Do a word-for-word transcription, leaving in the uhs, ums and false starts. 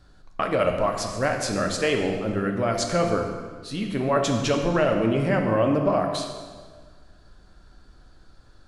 I got a box of rats in our stable under a glass cover, so you can watch them jump around when you hammer on the box.